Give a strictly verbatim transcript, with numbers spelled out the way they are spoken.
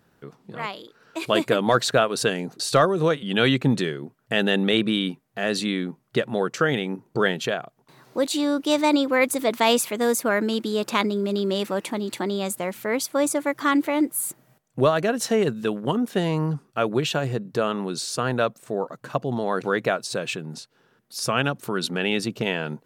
You know? Right. Like uh, Mark Scott was saying, start with what you know you can do, and then maybe as you get more training, branch out. Would you give any words of advice for those who are maybe attending Mini-Mavo twenty twenty as their first voiceover conference? Well, I got to tell you, the one thing I wish I had done was signed up for a couple more breakout sessions. Sign up for as many as you can.